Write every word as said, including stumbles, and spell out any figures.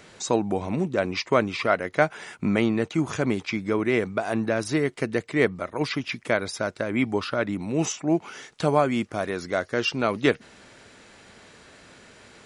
سەڵ بۆ هەموو دانیشتوانی شارەکە مەینەتی و خەمێکی گەورەیە بە ئەندازەیە کە دەکرێت بە ڕەوشێکی کارەساتاوی بۆ شاری مووسڵ و تەواوی پارێزگاکەش ناودێر